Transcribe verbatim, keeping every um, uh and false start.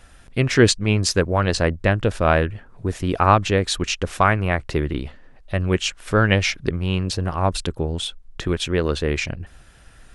Interest means that one is identified with the objects which define the activity and which furnish the means and obstacles to its realization.